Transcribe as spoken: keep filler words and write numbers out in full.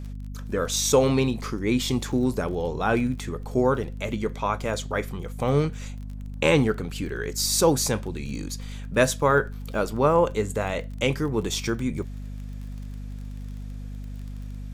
There are so many creation tools that will allow you to record and edit your podcast right from your phone and your computer. It's so simple to use. Best part as well is that Anchor will distribute your